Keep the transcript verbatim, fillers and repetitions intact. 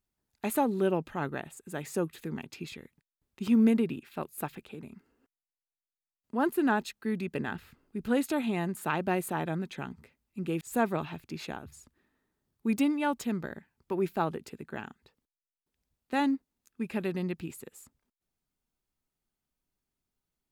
I saw little progress as I soaked through my t-shirt. The humidity felt suffocating. Once the notch grew deep enough, we placed our hands side by side on the trunk and gave several hefty shoves. We didn't yell timber, but we felled it to the ground. Then we cut it into pieces.